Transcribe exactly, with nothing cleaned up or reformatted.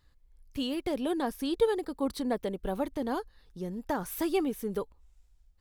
థియేటర్లో నా సీటు వెనుక కూర్చున్న అతని ప్రవర్తన ఎంత అసహ్యమేసిందో.